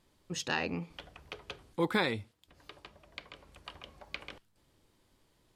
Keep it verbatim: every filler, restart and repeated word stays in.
steigen. Okay.